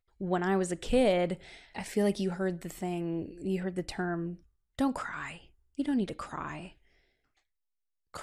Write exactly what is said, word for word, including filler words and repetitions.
When I was a kid, I feel like you heard the thing, you heard the term, don't cry. You don't need to cry.